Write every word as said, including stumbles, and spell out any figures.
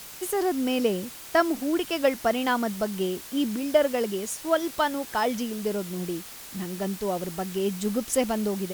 ಪರಿಸರದ್ ಮೇಲೆ ತಮ್ ಹೂಡಿಕೆಗಳ್ ಪರಿಣಾಮದ್ ಬಗ್ಗೆ ಈ ಬಿಲ್ಡರ್‌ಗಳ್ಗೆ ಸ್ವಲ್ಪನೂ ಕಾಳ್ಜಿ ಇಲ್ದಿರೋದ್ ನೋಡಿ ನಂಗಂತೂ ಅವ್ರ್ ಬಗ್ಗೆ ಜುಗುಪ್ಸೆ ಬಂದೋಗಿದೆ.